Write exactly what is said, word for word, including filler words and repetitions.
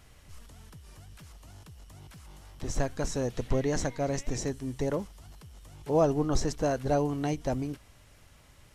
Te sacas, eh, te podría sacar este set entero, o algunos esta Dragon Knight también